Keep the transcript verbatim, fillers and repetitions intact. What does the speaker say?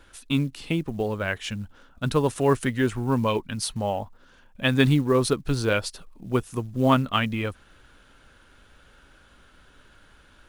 incapable of action until the four figures were remote and small, and then he rose up possessed with the one idea.